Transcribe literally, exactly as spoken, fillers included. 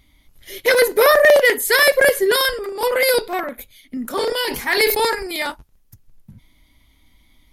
He was buried at Cypress Lawn Memorial Park in Colma, California.